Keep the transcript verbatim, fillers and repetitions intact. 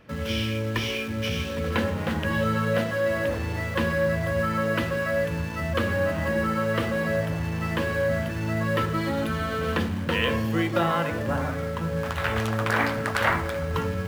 Everybody clap.